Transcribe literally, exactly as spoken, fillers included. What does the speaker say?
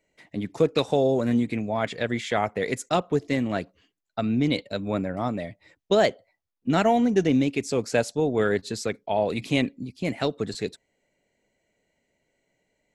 and you click the hole and then you can watch every shot there. It's up within like a minute of when they're on there. But not only do they make it so accessible where it's just like all, you can't, you can't help but just get